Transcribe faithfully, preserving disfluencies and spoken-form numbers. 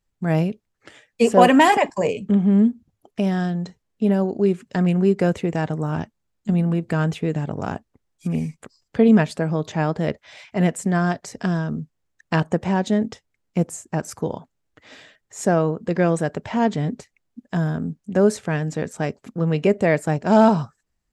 right? It so, automatically. Mm-hmm. And, you know, we've, I mean, we go through that a lot. I mean, we've gone through that a lot. I mean, pretty much their whole childhood. And it's not um, at the pageant, it's at school. So the girls at the pageant, um, those friends are, it's like, when we get there, it's like, oh,